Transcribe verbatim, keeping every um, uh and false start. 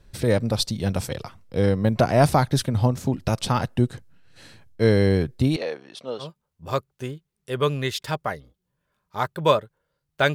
flere af dem, der stiger, end der falder. Øh, men der er faktisk en håndfuld, der tager et dyk. Øh, det er sådan noget... Bhakti ebang nishtha pai. Akbar